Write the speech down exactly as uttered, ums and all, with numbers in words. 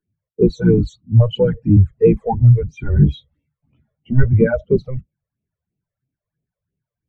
This is much like the A four hundred series. To remove the gas piston,